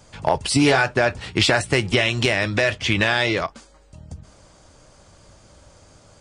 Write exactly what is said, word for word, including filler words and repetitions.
A pszichiátert, és ezt egy gyenge ember csinálja?